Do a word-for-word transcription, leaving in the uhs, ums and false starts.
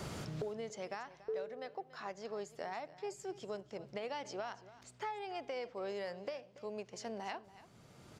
오늘 제가 여름에 꼭 가지고 있어야 할 필수 기본템 네 가지와 스타일링에 대해 보여드렸는데 도움이 되셨나요?